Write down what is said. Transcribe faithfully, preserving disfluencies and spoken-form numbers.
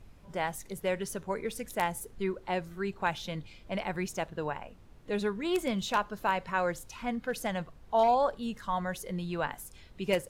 Desk is there to support your success through every question and every step of the way. There's a reason Shopify powers ten percent of all e-commerce in the U S because